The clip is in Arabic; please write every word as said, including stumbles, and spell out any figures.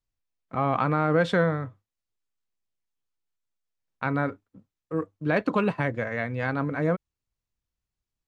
اه انا يا باشا، انا ر- لعبت كل حاجه يعني، انا من ايام